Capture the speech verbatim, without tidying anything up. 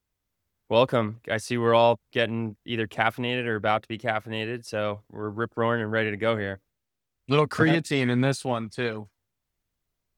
Welcome. I see we're all getting either caffeinated or about to be caffeinated, so we're rip roaring and ready to go here. Little creatine in this one too.